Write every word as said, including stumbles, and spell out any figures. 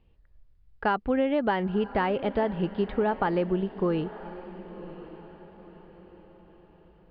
কাপোৰেৰে বান্ধি তাই এটা ঢেঁকীথোৰা পালে বুলি কৈ